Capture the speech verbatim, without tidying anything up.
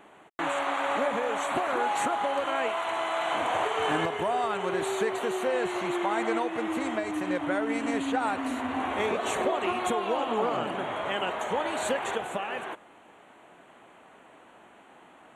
with his third triple tonight. And LeBron with his sixth assists. He's finding open teammates, and they're burying their shots. A twenty to one run and a twenty-six to five.